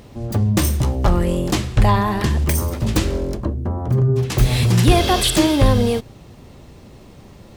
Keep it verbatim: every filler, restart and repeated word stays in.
Oj tak, nie patrz ty na mnie.